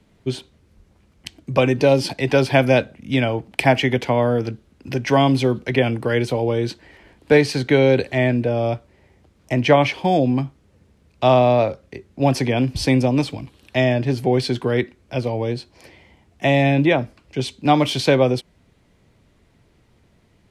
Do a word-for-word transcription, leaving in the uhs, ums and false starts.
but it does it does have that, you know, catchy guitar. The the drums are, again, great as always. Bass is good, and uh, and Josh Homme, uh, once again, sings on this one. And his voice is great, as always. And yeah, just not much to say about this.